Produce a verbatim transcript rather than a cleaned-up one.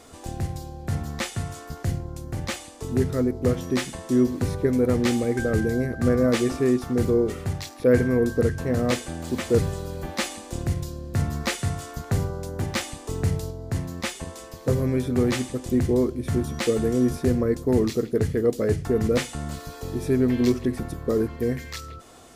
ये खाली plastic tube, इसके अंदर हम ये माइक डाल देंगे। मैंने आगे से इसमें दो साइड में होल कर रखे हैं, आप उत्तर। अब हम इस लोहे की पत्ती को इसमें चिपका देंगे, जिससे माइक को होल्ड करके रखेगा पाइप के अंदर। इसे भी हम ग्लू स्टिक से चिपका देते हैं।